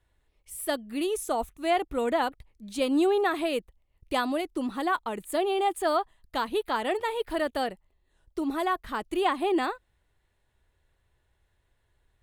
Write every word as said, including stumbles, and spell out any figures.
सगळी software product genuine आहेत, त्यामुळे तुम्हाला अडचण येण्याचं काही कारण नाही खरंतर. तुम्हाला खात्री आहे ना?